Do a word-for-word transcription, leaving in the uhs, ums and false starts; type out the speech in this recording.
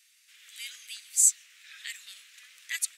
Little leaves? At home? That's